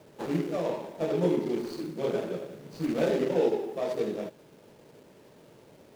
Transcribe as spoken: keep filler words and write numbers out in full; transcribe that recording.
回到他的梦中醒过来了，醒来以后发现他